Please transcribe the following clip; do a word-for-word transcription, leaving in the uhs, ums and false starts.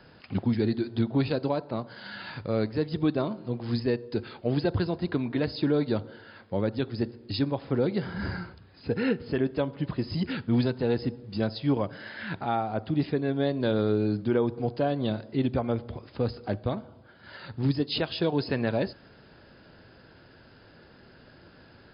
Du coup, je vais aller de, de gauche à droite. Hein. Euh, Xavier Baudin, donc vous êtes, on vous a présenté comme glaciologue. Bon, on va dire que vous êtes géomorphologue. C'est le terme plus précis, mais vous vous intéressez bien sûr à, à tous les phénomènes de la haute montagne et le permafrost alpin. Vous êtes chercheur au C N R S.